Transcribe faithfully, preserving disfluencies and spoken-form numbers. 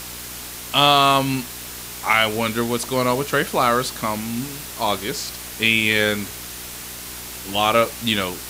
Um, I wonder what's going on with Trey Flowers come August, and a lot of, you know,